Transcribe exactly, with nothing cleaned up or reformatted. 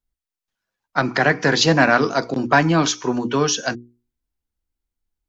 Amb caràcter general acompanya els promotors en